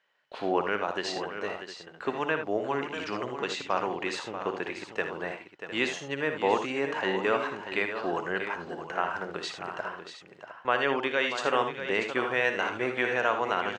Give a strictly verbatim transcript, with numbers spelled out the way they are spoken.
구원을 받으시는데 그분의 몸을 이루는 것이 바로 우리 성도들이기 때문에 예수님의 머리에 달려 함께 구원을 받는다 하는 것입니다. 만약 우리가 이처럼 내 교회, 남의 교회라고 나눌